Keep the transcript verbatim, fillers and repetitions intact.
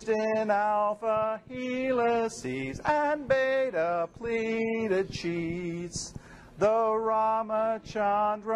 in alpha helices and beta pleated sheets. The Ramachandra